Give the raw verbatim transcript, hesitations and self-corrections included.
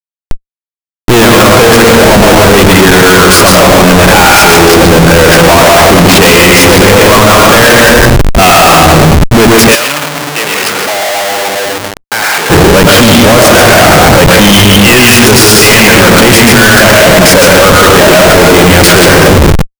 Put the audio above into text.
He is the standard of nature.